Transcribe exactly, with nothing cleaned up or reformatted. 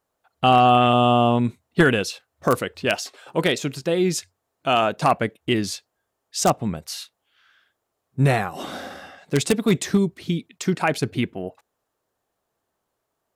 Um, here it is. Perfect. Yes. Okay. So today's uh, topic is supplements. Now, there's typically two pe- two types of people